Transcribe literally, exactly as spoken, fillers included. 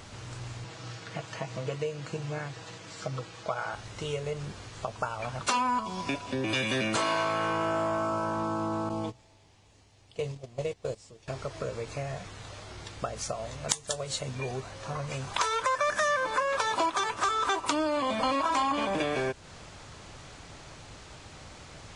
แท็กมันจะเด้งขึ้นมากสนุกกว่าที่จะเล่นเปล่าๆนะครับเกมผมไม่ได้เปิดสุดครับก็เปิดไว้แค่บ่ายสองแล้วก็ไว้ใช้บลูเท่านั้นเอง